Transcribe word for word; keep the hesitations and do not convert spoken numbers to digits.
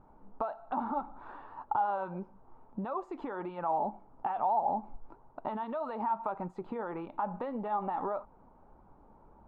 but um, no security at all, at all. And I know they have fucking security. I've been down that road.